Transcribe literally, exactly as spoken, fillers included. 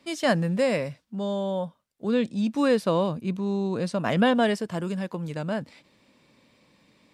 이지 않는데 뭐 오늘 이 부에서 이 부에서 말말말해서 다루긴 할 겁니다만